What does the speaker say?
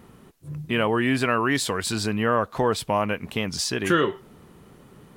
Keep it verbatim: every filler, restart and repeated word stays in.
you know, we're using our resources, and you're our correspondent in Kansas City. True.